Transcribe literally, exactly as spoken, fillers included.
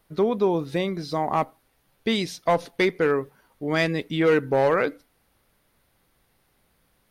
doodle things on a piece of paper when you're bored?